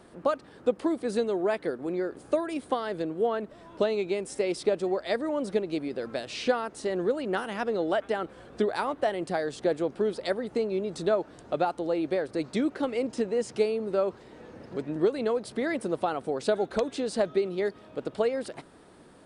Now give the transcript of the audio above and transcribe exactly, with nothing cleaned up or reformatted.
But the proof is in the record. When you're thirty-five and one, playing against a schedule where everyone's going to give you their best shots, and really not having a letdown throughout that entire schedule proves everything you need to know about the Lady Bears. They do come into this game, though, with really no experience in the Final Four. Several coaches have been here, but the players